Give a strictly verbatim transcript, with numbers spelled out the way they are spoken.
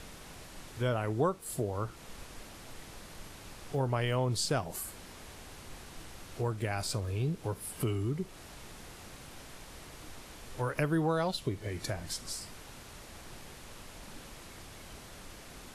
that I work for, or my own self, or gasoline, or food, or everywhere else we pay taxes.